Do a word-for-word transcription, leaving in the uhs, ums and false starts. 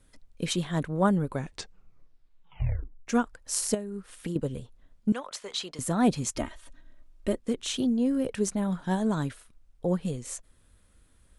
if she had one regret. Struck so feebly, not that she desired his death, but that she knew it was now her life or his.